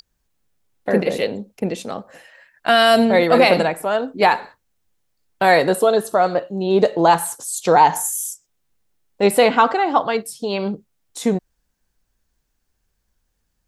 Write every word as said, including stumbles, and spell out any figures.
Perfect. Condition, conditional. Um, Are you ready okay. for the next one? Yeah. All right. This one is from Need Less Stress. They say, how can I help my team to